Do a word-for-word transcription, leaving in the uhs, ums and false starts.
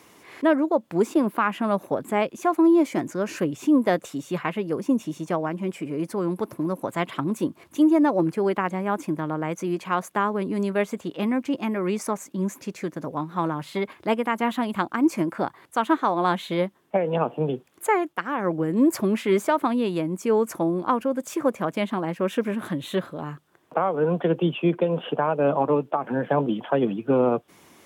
那如果不幸发生了火灾，消防业选择水性的体系还是油性体系，就完全取决于作用不同的火灾场景。今天呢，我们就为大家邀请到了来自于 Charles Darwin University Energy and Resource Institute 的王浩老师，来给大家上一堂安全课。早上好，王老师。哎，你好，辛迪。在达尔文从事消防业研究，从澳洲的气候条件上来说，是不是很适合啊？达尔文这个地区跟其他的澳洲大城市相比，它有一个